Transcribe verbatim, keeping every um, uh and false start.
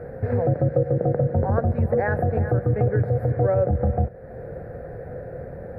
Auntie's asking for fingers to scrub.